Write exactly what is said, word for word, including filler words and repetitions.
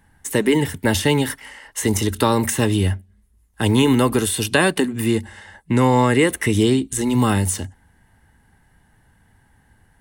стабильных отношениях с интеллектуалом Ксавье. Они много рассуждают о любви, но редко ей занимаются.